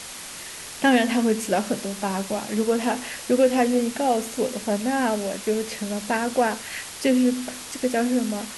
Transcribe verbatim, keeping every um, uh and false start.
当然他会知道很多八卦。如果他如果他愿意告诉我的话，那我就成了八卦，就是这个叫什么